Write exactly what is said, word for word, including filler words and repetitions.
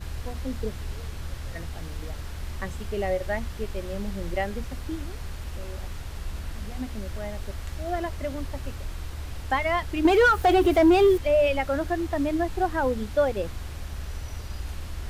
poco y profundo para la familia. Así que la verdad es que tenemos un gran desafío. Eh, Diana, que me puedan hacer todas las preguntas que quieran. Para, primero, para que también eh, la conozcan también nuestros auditores.